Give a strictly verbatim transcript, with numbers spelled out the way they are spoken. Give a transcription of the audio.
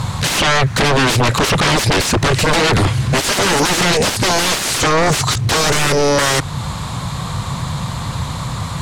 takie krewizny poszukają miejsca parkingowego. Uważam, jest to miejscu, w którym